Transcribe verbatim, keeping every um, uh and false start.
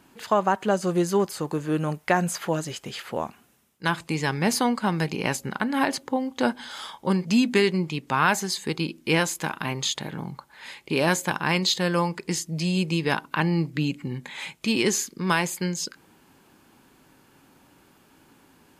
Frau Wattler sowieso zur Gewöhnung ganz vorsichtig vor. Nach dieser Messung haben wir die ersten Anhaltspunkte und die bilden die Basis für die erste Einstellung. Die erste Einstellung ist die, die wir anbieten. Die ist meistens